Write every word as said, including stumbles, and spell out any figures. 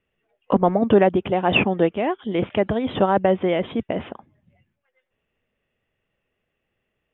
Au moment de la déclaration de guerre, l'escadrille sera basée à Sipès.